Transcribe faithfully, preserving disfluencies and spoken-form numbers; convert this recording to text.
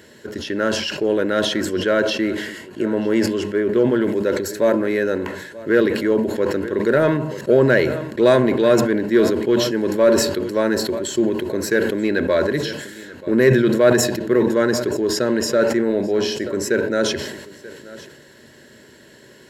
Naše škole, naši izvođači, imamo izložbe u Domoljubu, dakle stvarno jedan veliki obuhvatan program. Onaj glavni glazbeni dio započinjemo dvadesetog dvanaestog u subotu koncertom Nine Badrić. U nedjelju dvadeset prvog dvanaestog u osamnaest sati imamo božićni koncert našeg